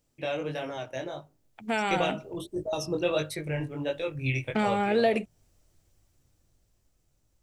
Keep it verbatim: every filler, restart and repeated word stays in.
Guitar बजाना आता है ना, उसके हाँ। बाद उसके पास मतलब अच्छे फ्रेंड्स बन जाते हैं और भीड़ इकट्ठा हाँ होती है वहाँ। लड़की